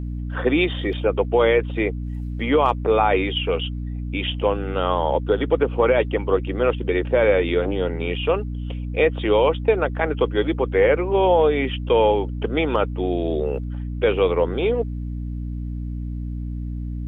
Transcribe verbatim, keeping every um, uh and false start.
χρήσης, να το πω έτσι, πιο απλά ίσως, στον οποιοδήποτε φορέα και προκειμένου στην περιφέρεια Ιωνίων Νήσων, έτσι ώστε να κάνει το οποιοδήποτε έργο στο τμήμα του πεζοδρομίου